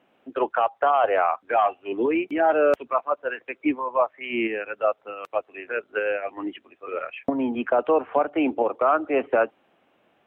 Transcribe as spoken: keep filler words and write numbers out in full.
într-o captare a gazului, iar suprafața respectivă va fi redată spațiului verde al municipiului Făgăraș. Un indicator foarte important este